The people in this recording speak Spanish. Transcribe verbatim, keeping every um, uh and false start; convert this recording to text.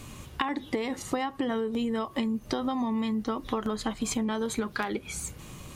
Arte fue aplaudido en todo momento por los aficionados locales.